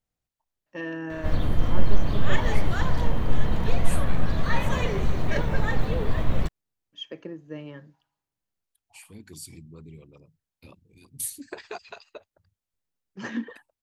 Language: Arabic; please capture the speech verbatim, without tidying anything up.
آه عايزة افتكر. مش فاكر ازاي يعني. مش فاكر صحيت بدري ولا لا. يلا يلا.